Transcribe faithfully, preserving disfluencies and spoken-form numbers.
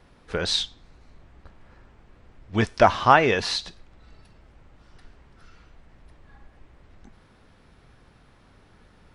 surface with the highest